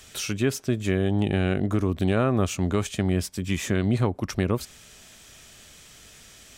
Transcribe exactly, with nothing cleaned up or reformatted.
trzydziesty dzień grudnia. Naszym gościem jest dziś Michał Kuczmierowski.